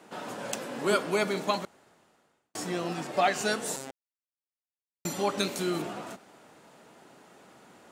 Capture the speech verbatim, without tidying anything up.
We've, we've been pumping here on these biceps. Important to